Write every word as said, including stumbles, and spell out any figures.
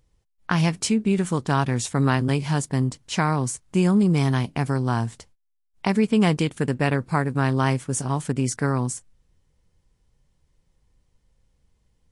I have two beautiful daughters from my late husband, Charles, the only man I ever loved. Everything I did for the better part of my life was all for these girls.